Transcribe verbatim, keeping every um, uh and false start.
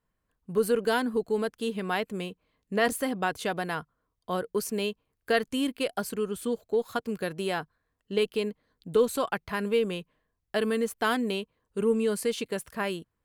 بزرگان حکومت کی حمایت میں نرسہ بادشاہ بنا اور اس نے کرتیر کے اثر و رسوخ کو ختم کر دیا لیکن دو سو اٹھانوے میں ارمنستان نے رومیوں سے شکست کھائی۔